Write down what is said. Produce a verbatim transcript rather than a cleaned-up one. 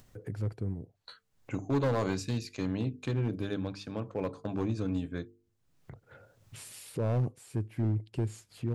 Exactement. Du coup, dans l'A V C ischémique, quel est le délai maximal pour la thrombolyse en I V? Ça, c'est une question